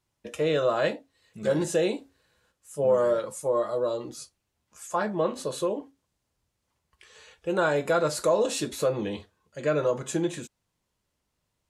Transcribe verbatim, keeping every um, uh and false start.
K L I okay. Guernsey for right. for around five months or so. Then I got a scholarship suddenly. I got an opportunity